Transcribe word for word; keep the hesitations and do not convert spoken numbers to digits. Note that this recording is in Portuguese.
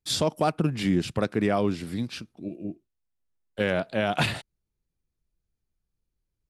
Só quatro dias para criar os vinte. o- o- É, é.